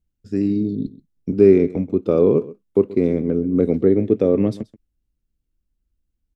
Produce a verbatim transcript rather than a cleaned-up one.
Sí, de computador, porque me, me compré el computador no hace.